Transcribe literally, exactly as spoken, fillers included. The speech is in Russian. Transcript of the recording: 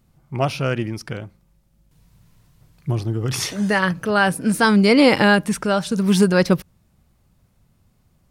Маша Ревинская. Можно говорить. Да, класс. На самом деле, ты сказал, что ты будешь задавать вопросы.